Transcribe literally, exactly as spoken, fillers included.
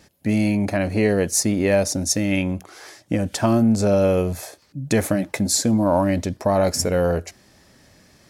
being kind of here at C E S and seeing, you know, tons of different consumer-oriented products that are